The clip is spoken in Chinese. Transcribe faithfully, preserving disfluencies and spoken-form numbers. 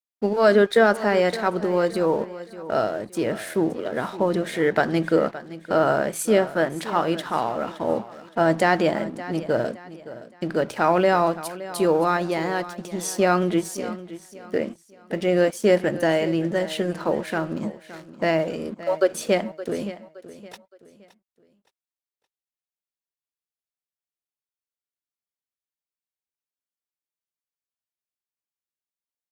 不过就这菜也差不多就呃结束了，然后就是把那个呃蟹粉炒一炒，然后呃加点那个那个调料酒啊盐啊提提香这些，对，把这个蟹粉再淋在狮子头上面，再勾个芡，对。